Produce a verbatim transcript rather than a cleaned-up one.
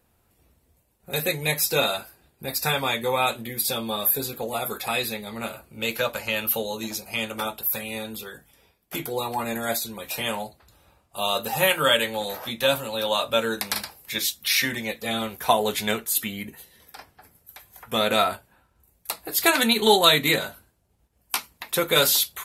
I think next uh, next time I go out and do some uh, physical advertising, I'm going to make up a handful of these and hand them out to fans or people I want interested in my channel. Uh, the handwriting will be definitely a lot better than just shooting it down college note speed. But uh, it's kind of a neat little idea. It took us